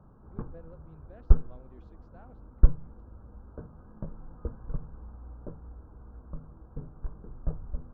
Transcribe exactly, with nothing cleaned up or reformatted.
you had better let me invest it along with your six thousand.